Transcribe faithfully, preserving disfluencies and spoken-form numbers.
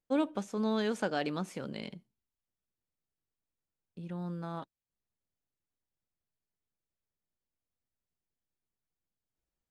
ヨーロッパその良さがありますよね。いろんな。